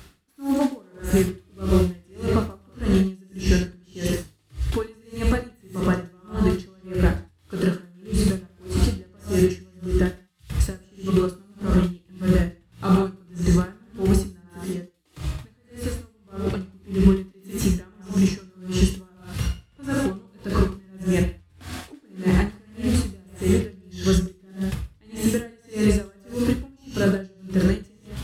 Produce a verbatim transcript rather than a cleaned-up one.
Снова горы разлит уголовное дело по факту хранения запрещенных веществ. В поле зрения полиции попали два молодых человека, которые хранили у себя наркотики для последующего сбыта, сообщили в областном управлении эм вэ дэ. Обоим подозреваемым по восемнадцать лет. Находясь в основном бару, они купили более тридцати граммов запрещенного вещества. По закону это крупный размер. Купленное они хранили у себя с целью дальнейшего сбыта. Они собирались реализовать его при помощи продажи в интернете